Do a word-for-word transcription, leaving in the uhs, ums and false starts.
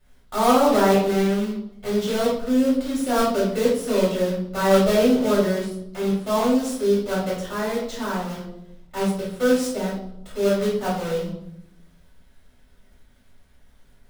All right, ma'am, and Joe proved himself a good soldier by obeying orders and falling asleep like a tired child as the first step toward recovery.